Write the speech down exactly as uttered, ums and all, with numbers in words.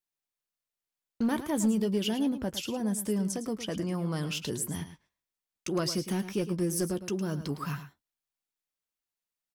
Marta z niedowierzaniem patrzyła na stojącego przed nią mężczyznę. Czuła się tak, jakby zobaczyła ducha.